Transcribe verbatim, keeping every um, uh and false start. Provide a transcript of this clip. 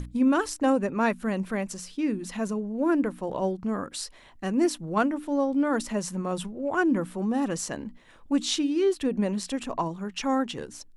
You must know that my friend Francis Hughes has a wonderful old nurse, and this wonderful old nurse has the most wonderful medicine, which she used to administer to all her charges.